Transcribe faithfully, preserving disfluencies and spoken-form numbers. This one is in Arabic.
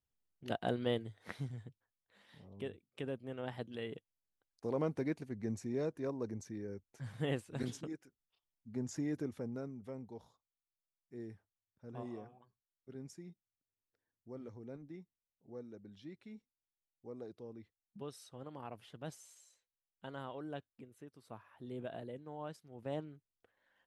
لا، الماني. آه. كده كده اتنين واحد ليا. طالما انت جيت لي في الجنسيات، يلا جنسيات. اسأل. جنسية جنسية الفنان فان جوخ ايه؟ هل هي اه. فرنسي، ولا هولندي، ولا بلجيكي، ولا ايطالي؟ بص، هو انا ما اعرفش، بس انا هقول لك جنسيته صح. ليه بقى؟ لانه هو اسمه فان